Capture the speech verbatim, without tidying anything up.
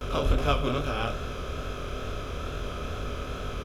ขอบคุณครับคุณลูกค้า